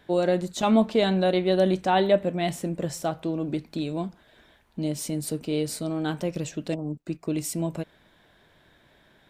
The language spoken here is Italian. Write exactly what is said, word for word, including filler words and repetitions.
Ora, diciamo che andare via dall'Italia per me è sempre stato un obiettivo, nel senso che sono nata e cresciuta in un piccolissimo paese